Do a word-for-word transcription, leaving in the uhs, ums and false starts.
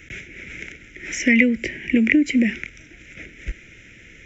салют люблю тебя